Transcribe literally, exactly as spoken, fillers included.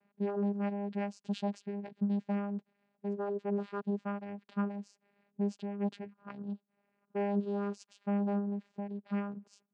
The only modern address to Shakespeare that can be found is one from the happy father of Thomas, Mister Richard Harley, wherein he asks for a loan of thirty pounds.